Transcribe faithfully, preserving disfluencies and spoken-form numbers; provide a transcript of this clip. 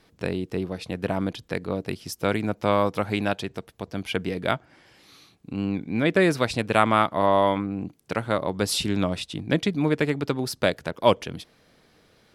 tej, tej właśnie dramy czy tego, tej historii, no to trochę inaczej to potem przebiega. No i to jest właśnie drama o trochę o bezsilności. No i czyli mówię tak, jakby to był spektakl o czymś.